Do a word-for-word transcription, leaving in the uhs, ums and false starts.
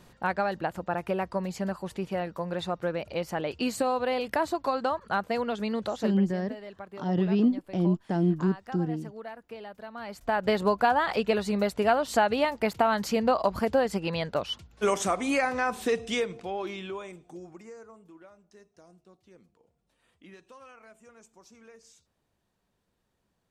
acaba el plazo para que la Comisión de Justicia del Congreso apruebe esa ley. Y sobre el caso Koldo, hace unos minutos el presidente del Partido Popular, Núñez Feijóo, acaba de asegurar que la trama está desbocada y que los investigados sabían que estaban siendo objeto de seguimientos. Lo sabían hace tiempo y lo encubrieron durante tanto tiempo. Y de todas las reacciones posibles...